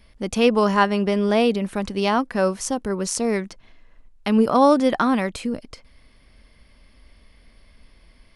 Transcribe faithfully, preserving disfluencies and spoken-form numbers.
The table having been laid in front of the alcove, supper was served, and we all did honor to it.